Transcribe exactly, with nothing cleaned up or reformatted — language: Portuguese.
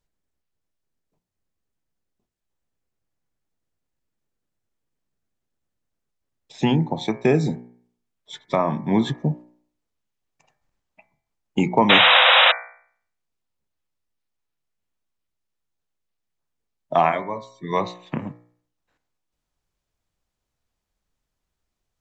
Sim, com certeza. Escutar música e comer. Ah, eu gosto, eu gosto.